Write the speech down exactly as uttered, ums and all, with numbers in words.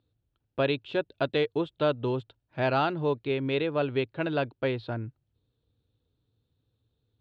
ਪਰੀਕਸ਼ਤ ਅਤੇ ਉਸ ਦਾ ਦੋਸਤ ਹੈਰਾਨ ਹੋ ਕੇ ਮੇਰੇ ਵੱਲ ਵੇਖਣ ਲੱਗ ਪਏ ਸਨ.